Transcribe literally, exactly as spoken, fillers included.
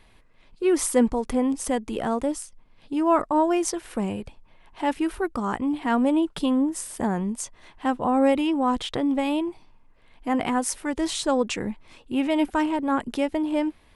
"You simpleton," said the eldest, "you are always afraid. Have you forgotten how many kings' sons have already watched in vain? And as for this soldier, even if I had not given him